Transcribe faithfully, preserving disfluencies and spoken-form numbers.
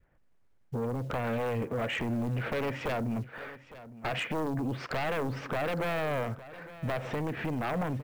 Ora, cara, é, eu achei muito diferenciado, mano. Acho que o- os caras os cara da, da semifinal, mano,